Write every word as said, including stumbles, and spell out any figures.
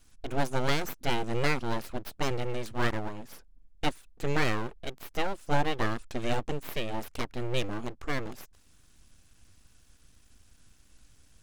It was the last day the Nautilus would spend in these waterways. If, tomorrow, it still floated off to the open sea as Captain Nemo had promised.